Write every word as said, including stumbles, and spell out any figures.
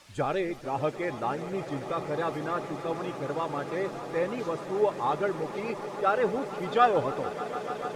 જ્યારે ગ્રાહકે લાઇનની ચિંતા કર્યા વિના ચૂકવણી કરવા માટે તેની વસ્તુઓ આગળ મૂકી ત્યારે હું ખીજાયો હતો.